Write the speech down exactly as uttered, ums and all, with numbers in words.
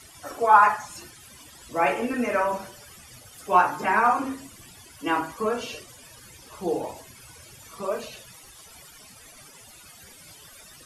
squats, right in the middle, squat down, now push, pull, push,